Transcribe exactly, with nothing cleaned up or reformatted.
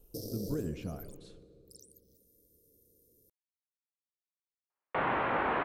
The British Isles.